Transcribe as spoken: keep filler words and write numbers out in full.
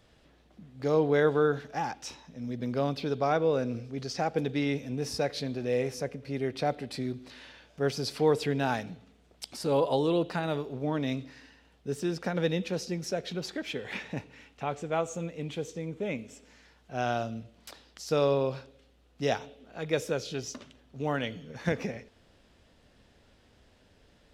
go where we're at. And we've been going through the Bible, and we just happen to be in this section today, Second Peter chapter two, verses four through nine. So a little kind of warning, this is kind of an interesting section of Scripture. Talks about some interesting things. Um, so, yeah, I guess that's just warning. Okay.